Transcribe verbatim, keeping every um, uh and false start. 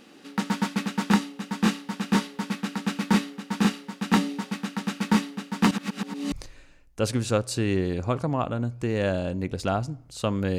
Der skal vi så til holdkammeraterne. Det er Niklas Larsen, som